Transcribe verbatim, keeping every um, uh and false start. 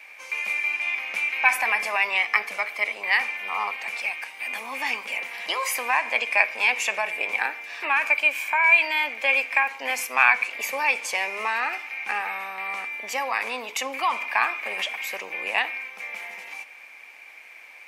Pasta ma działanie antybakteryjne, no tak jak wiadomo węgiel. I usuwa delikatnie przebarwienia. Ma taki fajny, delikatny smak i słuchajcie, ma a, działanie niczym gąbka, ponieważ absorbuje